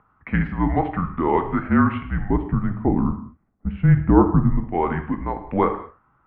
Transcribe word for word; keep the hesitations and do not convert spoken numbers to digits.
Case of a mustard dog, the hair should be mustard in color, a shade darker than the body but not black.